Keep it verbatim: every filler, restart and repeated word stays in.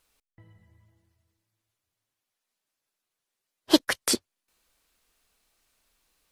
へくち。